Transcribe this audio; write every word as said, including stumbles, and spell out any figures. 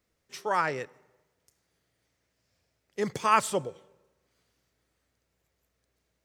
Try it. Impossible.